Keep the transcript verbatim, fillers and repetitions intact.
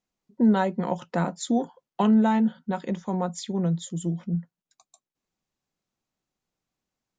Studenten neigen auch dazu, online nach Informationen zu suchen.